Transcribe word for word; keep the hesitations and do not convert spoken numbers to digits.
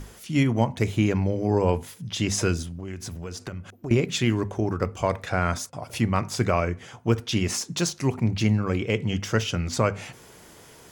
If you want to hear more of Jess's words of wisdom, we actually recorded a podcast a few months ago with Jess, just looking generally at nutrition. So